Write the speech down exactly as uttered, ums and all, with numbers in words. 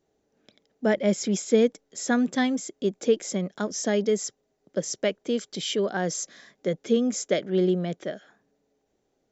but as we said sometimes it takes an outsider's perspective to show us the things that really matter